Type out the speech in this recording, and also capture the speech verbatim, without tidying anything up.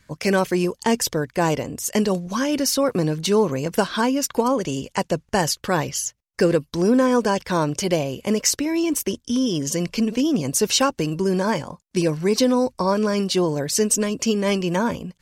can offer you expert guidance and a wide assortment of jewelry of the highest quality at the best price. Go to Blue Nile dot com today and experience the ease and convenience of shopping Blue Nile, the original online jeweler since nineteen ninety-nine.